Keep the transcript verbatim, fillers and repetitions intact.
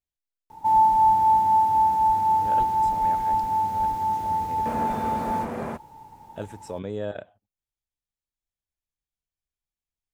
هي ألف وتسعمية وحاجة، ألف وتسعمية ألف وتسعمية.